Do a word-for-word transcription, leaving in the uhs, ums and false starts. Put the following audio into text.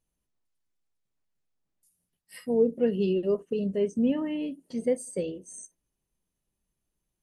Fui pro Rio, fui em dois mil e dezesseis.